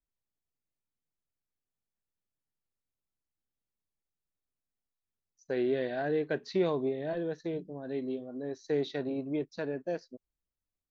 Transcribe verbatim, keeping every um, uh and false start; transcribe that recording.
सही है यार, एक अच्छी हॉबी है यार वैसे ये तुम्हारे लिए, मतलब इससे शरीर भी अच्छा रहता है इसमें।